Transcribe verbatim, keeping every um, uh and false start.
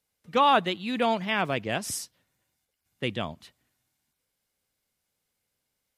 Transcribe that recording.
God that you don't have, I guess. They don't.